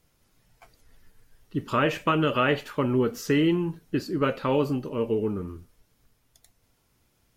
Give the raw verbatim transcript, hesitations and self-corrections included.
Die Preisspanne reicht von nur zehn bis über tausend Euronen.